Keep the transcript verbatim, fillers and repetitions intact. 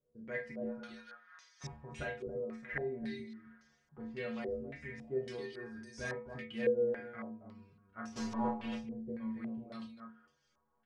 back together. Back together was crazy. But yeah, my recent schedule is back together. Um, I've been working, been waking up